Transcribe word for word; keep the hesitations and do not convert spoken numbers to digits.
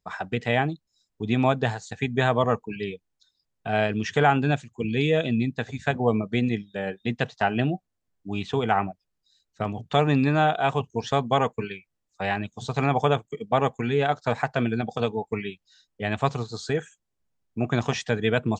فحبيتها يعني. ودي مواد هستفيد بيها بره الكليه. آه، المشكله عندنا في الكليه ان انت في فجوه ما بين ال- اللي انت بتتعلمه وسوق العمل. فمضطر ان انا اخد كورسات بره الكليه. فيعني الكورسات اللي انا باخدها بره الكليه اكتر حتى من اللي انا باخدها جوه الكليه. يعني فتره الصيف ممكن اخش تدريبات